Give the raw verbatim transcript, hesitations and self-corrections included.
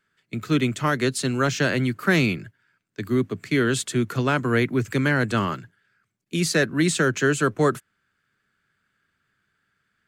including targets in Russia and Ukraine. The group appears to collaborate with Gamaredon. E S E T researchers report